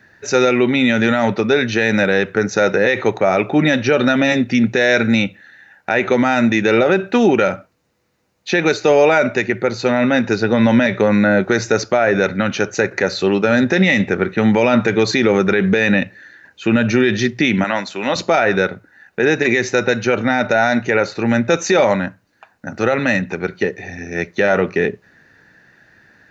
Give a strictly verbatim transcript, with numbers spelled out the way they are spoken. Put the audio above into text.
d'alluminio di un'auto del genere e pensate, ecco qua, alcuni aggiornamenti interni ai comandi della vettura, c'è questo volante che personalmente secondo me con questa Spider non ci azzecca assolutamente niente, perché un volante così lo vedrei bene su una Giulia G T ma non su uno Spider. Vedete che è stata aggiornata anche la strumentazione, naturalmente, perché è chiaro che